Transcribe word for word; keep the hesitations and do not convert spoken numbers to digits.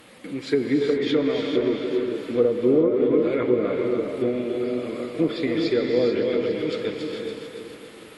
um serviço adicional pelo morador da área rural, com a consciência lógica da busca